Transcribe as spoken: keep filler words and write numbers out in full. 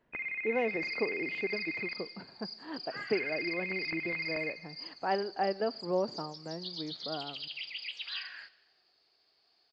Even if it's cooked, it shouldn't be too cooked. Like steak, right? You want it medium rare, that kind. But I, I love raw salmon with um